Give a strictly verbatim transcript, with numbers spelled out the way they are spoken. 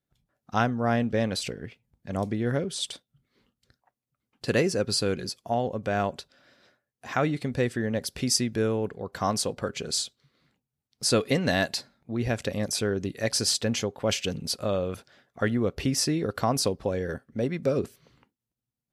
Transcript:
I'm Ryan Bannister, and I'll be your host. Today's episode is all about how you can pay for your next P C build or console purchase. So in that, we have to answer the existential questions of, are you a P C or console player? Maybe both.